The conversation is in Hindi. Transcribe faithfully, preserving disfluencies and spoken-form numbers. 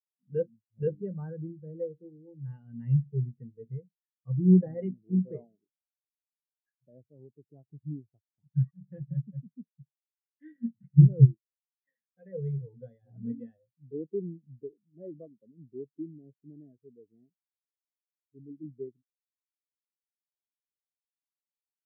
दस दस या बारह दिन पहले तो वो नाइन्थ पोजीशन पे थे, अभी वो डायरेक्ट टू पे। ऐसा हो तो क्या कुछ नहीं हो सकता। अरे वही होगा यार, हमें क्या है। दो तीन दो, मैं एक बात बताऊँ, दो तीन मैच मैंने ऐसे देखे हैं जो बिल्कुल देख